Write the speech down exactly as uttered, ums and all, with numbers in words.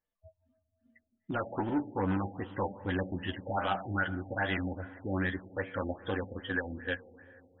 L'altro gruppo non accettò quella che giudicava un'arbitraria innovazione rispetto alla storia precedente.